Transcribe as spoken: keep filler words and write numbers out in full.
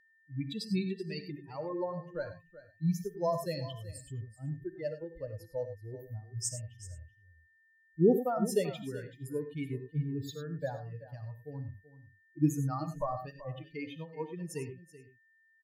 We just needed to make an hour-long trek east of Los Angeles to an unforgettable place called Wolf Mountain Sanctuary. Wolf Mountain Sanctuary is located in the Lucerne Valley of California. It is a nonprofit educational organization